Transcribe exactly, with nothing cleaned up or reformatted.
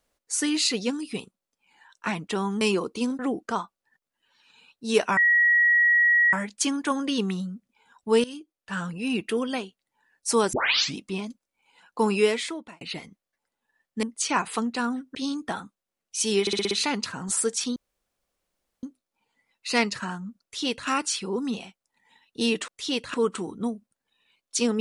虽是应允，暗中内有丁入告，一而而京中吏民为党狱诸类，坐在一边，共约数百人。能恰封张斌等，系擅长思亲，擅长替他求免，亦替他主怒，竟